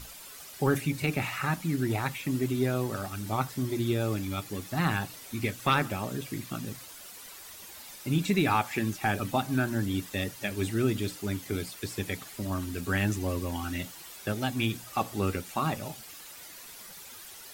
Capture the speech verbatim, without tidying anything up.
Or if you take a happy reaction video or unboxing video and you upload that, you get five dollars refunded. And each of the options had a button underneath it that was really just linked to a specific form, the brand's logo on it, that let me upload a file.